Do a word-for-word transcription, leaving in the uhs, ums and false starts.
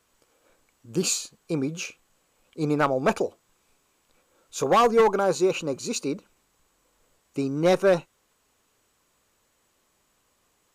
this image in enamel metal. So while the organisation existed, they never